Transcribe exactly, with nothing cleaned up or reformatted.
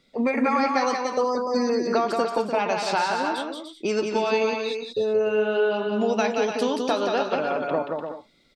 O meu irmão é aquela pessoa que gosta de comprar achados e depois uh, muda aquilo tudo, estás a ver?